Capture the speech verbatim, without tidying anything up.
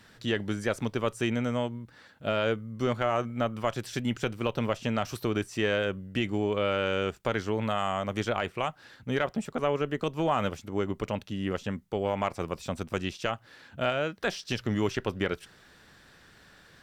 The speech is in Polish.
taki jakby zjazd motywacyjny. No, e, byłem chyba na dwa czy trzy dni przed wylotem właśnie na szóstą edycję biegu e, w Paryżu na, na wieży Eiffla. No i raptem się okazało, że bieg odwołany. Właśnie to były jakby początki właśnie połowa marca dwa tysiące dwudziestego. E, też ciężko mi było się pozbierać.